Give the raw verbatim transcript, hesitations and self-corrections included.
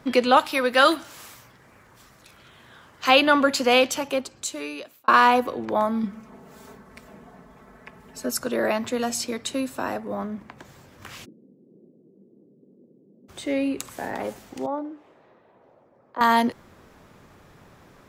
Good luck, here we go. High number today, ticket two five one. So let's go to your entry list here, two five one. two five one. And